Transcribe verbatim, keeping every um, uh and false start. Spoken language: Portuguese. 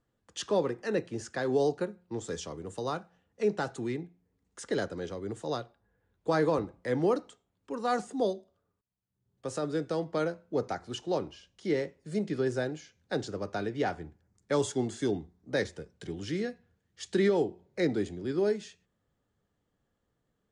que descobrem Anakin Skywalker, não sei se já ouviram falar, em Tatooine, que se calhar também já ouviram falar. Qui-Gon é morto por Darth Maul. Passamos então para O Ataque dos Clones, que é vinte e dois anos antes da Batalha de Yavin. É o segundo filme desta trilogia, estreou em dois mil e dois